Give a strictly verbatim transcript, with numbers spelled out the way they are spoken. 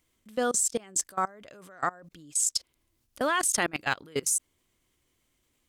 Ville stands guard over our beast. The last time it got loose,